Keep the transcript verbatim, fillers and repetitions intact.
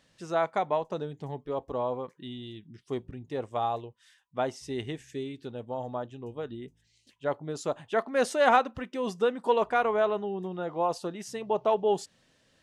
precisar acabar, o Tadeu interrompeu a prova e foi pro intervalo, vai ser refeito, né, vão arrumar de novo ali. Já começou, já começou errado porque os dummy colocaram ela no, no negócio ali sem botar o bolso.